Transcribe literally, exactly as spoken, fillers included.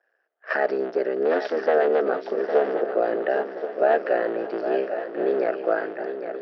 Hari ingero nyinshi z'abanyamakuru bo mu Rwanda baganiriye n'Inyarwanda.